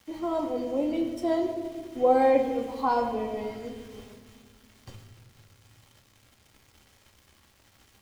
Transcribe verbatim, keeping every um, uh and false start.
The home in Wilmington, ward of Havering.